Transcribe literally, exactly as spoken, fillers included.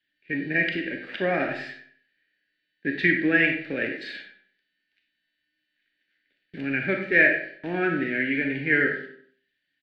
connected across the two blank plates. And when I hook that on there, you're going to hear